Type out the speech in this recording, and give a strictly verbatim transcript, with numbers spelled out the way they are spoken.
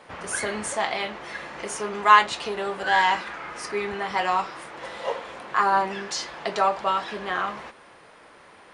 the sun setting. There's some Raj kid over there screaming their head off, and a dog barking now.